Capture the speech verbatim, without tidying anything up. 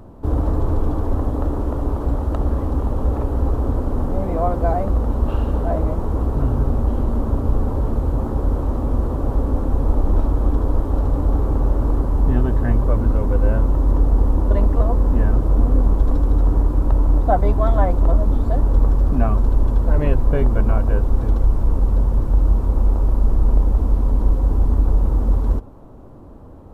Here we are, guys. Highway. The other train club is over there. Train club? Yeah. It's not a big one like what you said? No. I mean, it's big, but not this big.